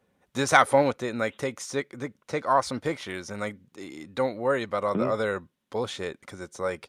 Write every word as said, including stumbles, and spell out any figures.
just have fun with it and like take sick, take awesome pictures and like don't worry about all the mm-hmm. other bullshit because it's like